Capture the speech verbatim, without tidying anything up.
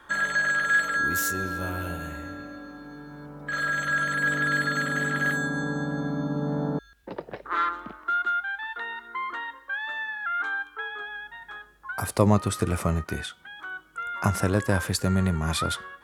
We survive. Αυτόματος τηλεφωνητής. Αν θέλετε, αφήστε μήνυμά σας